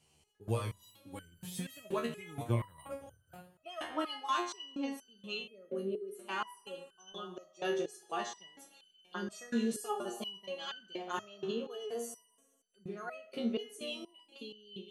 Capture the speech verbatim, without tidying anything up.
What? Wait, Susan, what did you garner on? Yeah, when watching his behavior when he was asking all of the judges questions, I'm sure you saw the same thing I did. I mean, he was very convincing. He